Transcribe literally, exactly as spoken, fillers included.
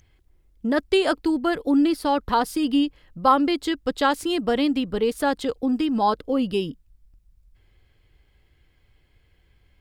नत्ती अक्तूबर उन्नी सौ ठासी गी बाम्बे च पचासियें ब'रें दी बरेसा च उं'दी मौत होई गेई।